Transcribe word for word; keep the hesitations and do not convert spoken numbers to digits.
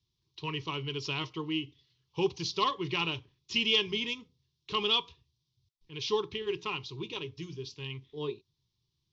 twenty-five minutes after we hope to start. We've got a T D N meeting coming up in a shorter period of time, so we got to do this thing. Well,